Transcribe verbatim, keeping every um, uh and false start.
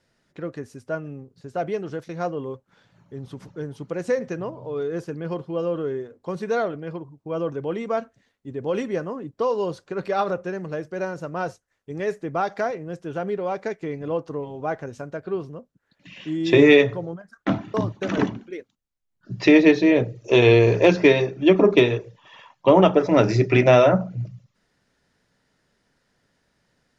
creo que se, están, se está viendo reflejado lo, en, su, en su presente, ¿no? O es el mejor jugador, eh, considerable el mejor jugador de Bolívar y de Bolivia, ¿no? Y todos creo que ahora tenemos la esperanza más en este Vaca, en este Ramiro Vaca, que en el otro Vaca de Santa Cruz, ¿no? Y sí. Como mencioné, todo el tema de disciplina. Sí, sí, sí. Eh, es que yo creo que con una persona disciplinada,